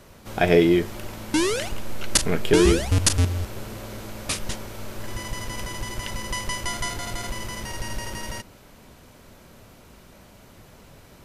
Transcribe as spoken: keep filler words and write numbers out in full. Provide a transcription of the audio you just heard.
I hate you. I'm gonna kill you.